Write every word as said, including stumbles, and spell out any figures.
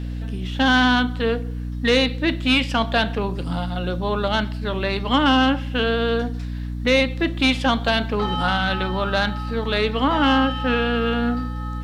qui chante. Les petits sont un au grain, le volant sur les branches. Les petits sont un au grain, le volant sur les branches.